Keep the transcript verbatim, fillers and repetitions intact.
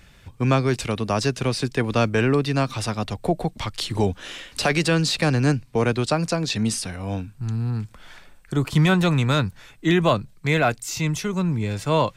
음악을 들어도 낮에 들었을 때보다 멜로디나 가사가 더 콕콕 박히고 자기 전 시간에는 뭘 해도 짱짱 재밌어요. 음, 그리고 김현정님은 일 번 매일 아침 출근 위해서